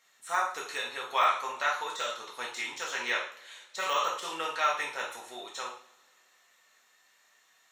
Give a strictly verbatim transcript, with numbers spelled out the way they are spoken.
pháp thực hiện hiệu quả công tác hỗ trợ thủ tục hành chính cho doanh nghiệp, trong đó tập trung nâng cao tinh thần phục vụ trong